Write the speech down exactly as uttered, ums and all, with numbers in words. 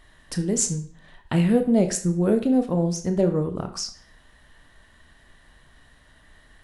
To listen, I heard next the working of oars in their rowlocks.